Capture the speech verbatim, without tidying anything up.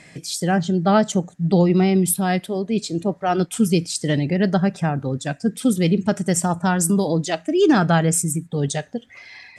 yetiştiren şimdi daha çok doymaya müsait olduğu için toprağında tuz yetiştirene göre daha kârda olacaktır. Tuz vereyim patates al tarzında olacaktır. Yine adaletsizlik doğacaktır.